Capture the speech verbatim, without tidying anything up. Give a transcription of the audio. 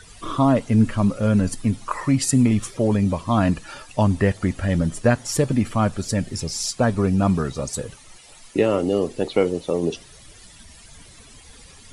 high-income earners increasingly falling behind on debt repayments. That seventy-five percent is a staggering number, as I said. Yeah, no, thanks for having us on, Mister